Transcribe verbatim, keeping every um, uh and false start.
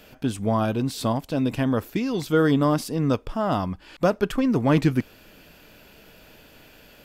is wide and soft, and the camera feels very nice in the palm, but between the weight of the